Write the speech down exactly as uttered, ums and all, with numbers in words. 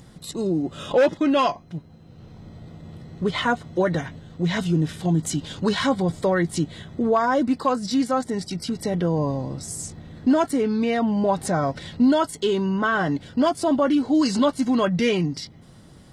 to open up. We have order. We have uniformity. We have authority. Why? Because Jesus instituted us. Not a mere mortal. Not a man. Not somebody who is not even ordained.